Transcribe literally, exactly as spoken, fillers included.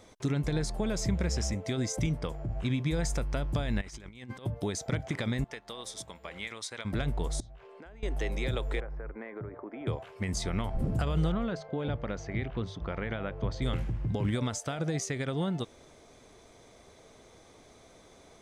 Durante la escuela siempre se sintió distinto y vivió esta etapa en aislamiento, pues prácticamente todos sus compañeros eran blancos. Nadie entendía lo que era ser negro y judío, mencionó. Abandonó la escuela para seguir con su carrera de actuación. Volvió más tarde y se graduó en